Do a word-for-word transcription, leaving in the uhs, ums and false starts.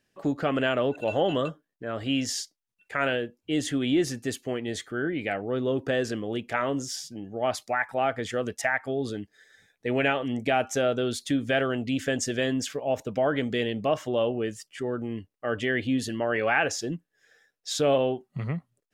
Who coming out of Oklahoma. Now he's kind of is who he is at this point in his career. You got Roy Lopez and Malik Collins and Ross Blacklock as your other tackles. And they went out and got uh, those two veteran defensive ends for, off the bargain bin in Buffalo with Jordan or Jerry Hughes and Mario Addison. So mm-hmm.